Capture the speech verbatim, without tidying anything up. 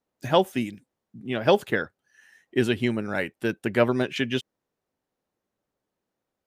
healthy, you know, healthcare is a human right that the government should just